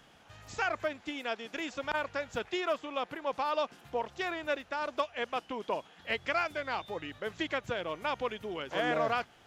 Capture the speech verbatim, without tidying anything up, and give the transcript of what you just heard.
Serpentina di Dries Mertens, tiro sul primo palo, portiere in ritardo e battuto. E grande Napoli, Benfica zero, Napoli due. Ero